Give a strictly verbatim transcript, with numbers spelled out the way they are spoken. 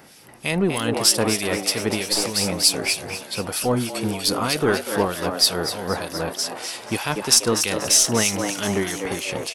And we wanted to study the activity of sling insertion. So before you can use either floor lifts or overhead lifts, you have to still get a sling under your patient.